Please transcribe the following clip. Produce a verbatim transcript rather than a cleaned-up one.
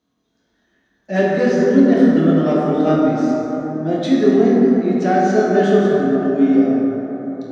Argaz d win ixeddmen ɣef uxxam-is, mačči d win yettɛassan d acu xedmen wiyaḍ.